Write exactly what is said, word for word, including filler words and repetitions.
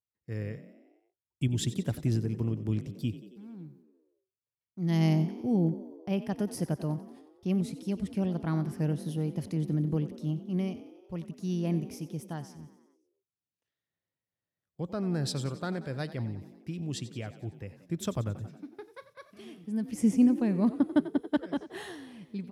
Ε, η μουσική ταυτίζεται λοιπόν με την πολιτική. Mm. Ναι, ου, εκατό τοις εκατό. Και η μουσική, όπως και όλα τα πράγματα θεωρώ στη ζωή, ταυτίζονται με την πολιτική. Είναι πολιτική ένδειξη και στάση. Όταν σας ρωτάνε, παιδάκια μου, τι μουσική ακούτε, τι τους απαντάτε? Θες να πεις εσύ να πω εγώ? Λοιπόν,